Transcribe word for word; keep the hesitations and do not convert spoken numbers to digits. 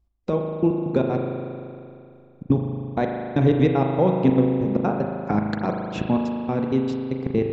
Tal lugar no pai revelar alguém na verdade, a capa tinha umas paredes secretas.